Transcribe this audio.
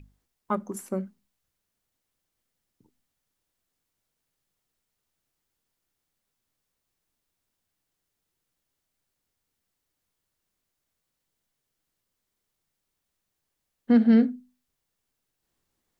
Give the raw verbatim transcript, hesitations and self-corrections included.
Haklısın. Hı hı.